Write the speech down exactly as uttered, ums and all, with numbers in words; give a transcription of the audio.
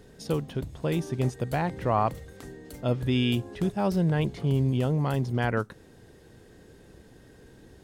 So it took place against the backdrop of the two thousand nineteen Young Minds Matter